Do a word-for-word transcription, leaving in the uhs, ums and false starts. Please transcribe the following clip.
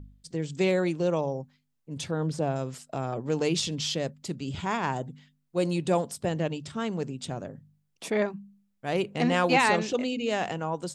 there's very little in terms of uh, relationship to be had when you don't spend any time with each other. True. Right. And, and now with yeah, social and, media and all this